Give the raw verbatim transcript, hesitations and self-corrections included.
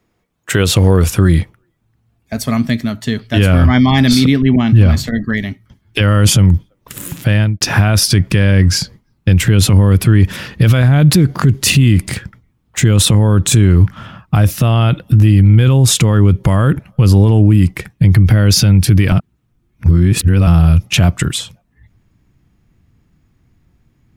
Treehouse of Horror three. That's what I'm thinking of too. That's yeah. where my mind immediately went yeah. when I started grading. There are some fantastic gags in Treehouse of Horror three. If I had to critique Treehouse of Horror two, I thought the middle story with Bart was a little weak in comparison to the uh, chapters.